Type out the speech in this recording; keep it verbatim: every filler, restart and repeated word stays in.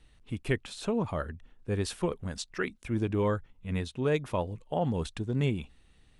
He kicked so hard that his foot went straight through the door and his leg followed almost to the knee.